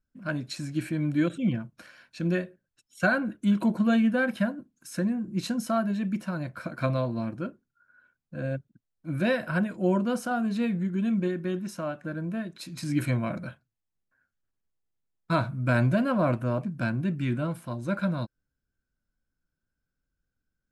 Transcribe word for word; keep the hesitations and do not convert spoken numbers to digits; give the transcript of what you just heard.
Hani, çizgi film diyorsun ya. Şimdi sen ilkokula giderken senin için sadece bir tane ka kanal vardı. Eee, ve, hani, orada sadece gü günün be belli saatlerinde çi çizgi film vardı. Hah, bende ne vardı abi? Bende birden fazla kanal.